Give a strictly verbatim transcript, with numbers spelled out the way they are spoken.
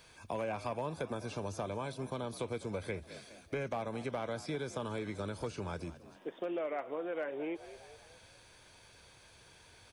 آقای اخوان خدمت شما سلام عرض می‌کنم، صبحتون بخیر. به برنامه بررسی رسانه‌های بیگانه خوش اومدید. بسم الله الرحمن الرحیم.